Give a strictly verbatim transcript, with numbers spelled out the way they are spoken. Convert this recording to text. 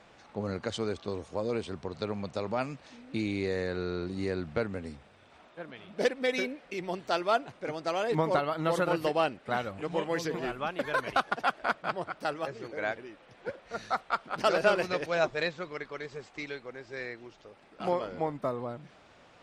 como en el caso de estos jugadores, el portero Montalbán y el, y el Vermeerin. Vermeerin y Montalbán, pero Montalbán es Montalbán, por, no por Moldován, claro. No por Moisés. Montalbán y Vermeerin. Montalbán es un crack. Dale, Todo dale. el mundo puede hacer eso con, con ese estilo y con ese gusto. Mo- Montalbán.